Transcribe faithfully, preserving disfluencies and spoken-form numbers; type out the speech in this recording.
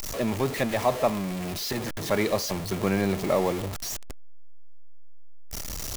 المفروض كان يحطم شده الفريق اصلا في الجونين اللي في الاول.